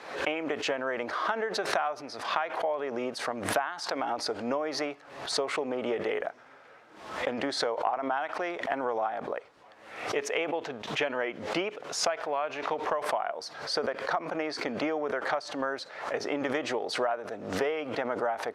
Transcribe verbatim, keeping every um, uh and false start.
aimed at generating hundreds of thousands of high-quality leads from vast amounts of noisy social media data, and do so automatically and reliably. It's able to generate deep psychological profiles so that companies can deal with their customers as individuals rather than vague demographic